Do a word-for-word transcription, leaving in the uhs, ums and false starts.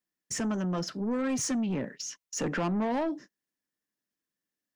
some of the most worrisome years. So drum roll.